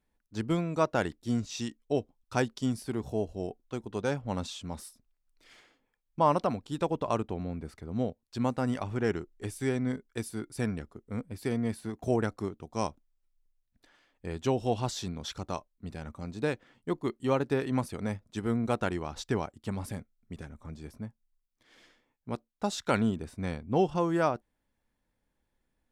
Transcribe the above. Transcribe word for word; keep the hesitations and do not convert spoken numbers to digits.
自分語り禁止を解禁する方法ということでお話しします。まああなたも聞いたことあると思うんですけども、巷にあふれる エスエヌエス 戦略、ん エスエヌエス 攻略とか、えー、情報発信の仕方みたいな感じでよく言われていますよね。自分語りはしてはいけませんみたいな感じですね。まあ確かにですね、ノウハウや